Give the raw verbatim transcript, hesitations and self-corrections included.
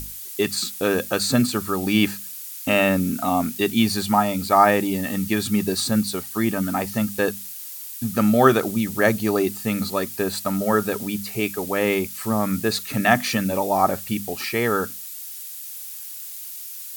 it's a, a sense of relief, and um, it eases my anxiety and, and gives me this sense of freedom. And I think that the more that we regulate things like this, the more that we take away from this connection that a lot of people share.